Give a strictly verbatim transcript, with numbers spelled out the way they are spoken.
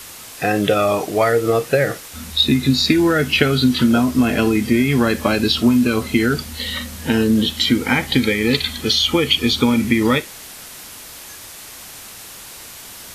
and uh, wire them up there. So you can see where I've chosen to mount my L E D, right by this window here. And to activate it, the switch is going to be right